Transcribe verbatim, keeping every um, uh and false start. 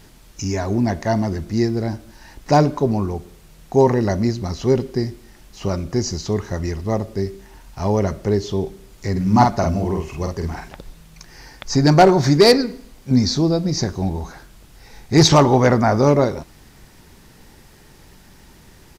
y a una cama de piedra, tal como lo corre la misma suerte su antecesor Javier Duarte, ahora preso en Matamoros, Guatemala. Sin embargo, Fidel ni suda ni se acongoja. Eso al gobernador